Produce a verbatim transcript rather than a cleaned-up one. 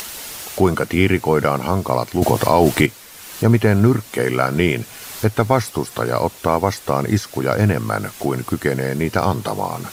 Kuinka tiirikoidaan hankalat lukot auki ja miten nyrkkeillään niin, että vastustaja ottaa vastaan iskuja enemmän kuin kykenee niitä antamaan.